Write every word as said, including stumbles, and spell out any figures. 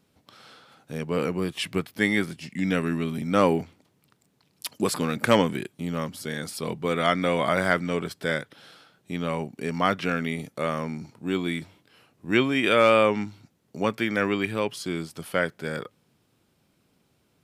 Yeah, but but but the thing is that you, you never really know what's going to come of it. You know what I'm saying? So, but I know I have noticed that, you know, in my journey, um, really, really, um, one thing that really helps is the fact that